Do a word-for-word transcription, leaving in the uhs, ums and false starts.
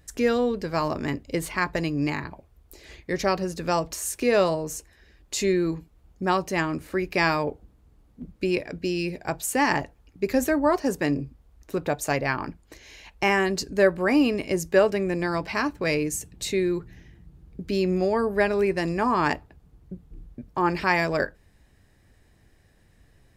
Skill development is happening now. Your child has developed skills to melt down, freak out, be, be upset because their world has been flipped upside down. And their brain is building the neural pathways to be more readily than not on high alert.